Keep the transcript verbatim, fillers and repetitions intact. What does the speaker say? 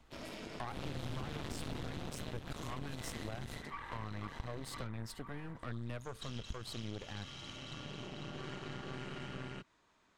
Uh, in my experience, the comments left on a post on Instagram are never from the person you would act